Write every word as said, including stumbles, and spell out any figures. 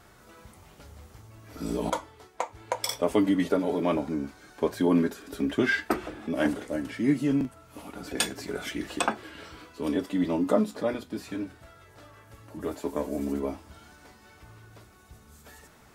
So. Davon gebe ich dann auch immer noch eine Portion mit zum Tisch in einem kleinen Schälchen. Oh, das wäre jetzt hier das Schälchen. So, und jetzt gebe ich noch ein ganz kleines bisschen Puderzucker oben rüber.